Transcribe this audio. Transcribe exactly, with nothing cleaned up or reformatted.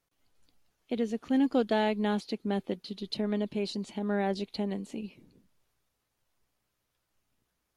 It is a clinical diagnostic method to determine a patient's hemorrhagic tendency.